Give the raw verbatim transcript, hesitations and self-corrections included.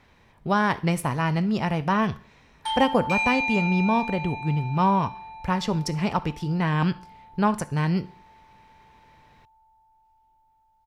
ว่าในศาลานั้นมีอะไรบ้างปรากฏว่าใต้เตียงมีหม้อกระดูกอยู่หนึ่งหม้อพระชมจึงให้เอาไปทิ้งน้ำนอกจากนั้น